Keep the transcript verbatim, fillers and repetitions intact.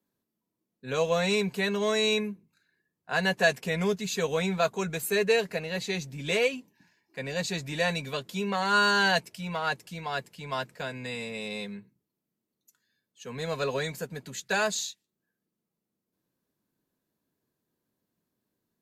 לא רואים, כן רואים. אנא תעדכנו אותי שרואים והכל בסדר. כנראה שיש דיליי. כנראה שיש דיליי, אני כבר כמעט, כמעט, כמעט, כמעט כאן אה, שומעים, אבל רואים קצת מטושטש.